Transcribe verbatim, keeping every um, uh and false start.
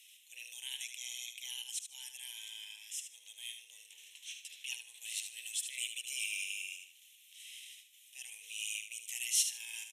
con il morale che, che ha la squadra, secondo me è un buon punto. Sappiamo quali sono i nostri limiti, però mi, mi interessa